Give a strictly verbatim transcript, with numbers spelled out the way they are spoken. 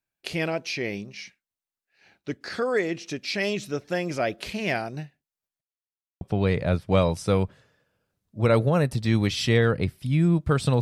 cannot change, the courage to change the things I can. Way as well. So what I wanted to do was share a few personal